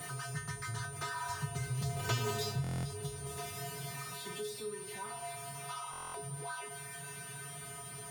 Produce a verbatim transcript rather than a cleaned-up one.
So just to recap,